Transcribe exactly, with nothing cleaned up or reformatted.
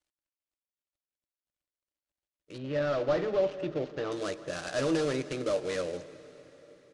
Yeah, why do Welsh people sound like that? I don't know anything about Wales.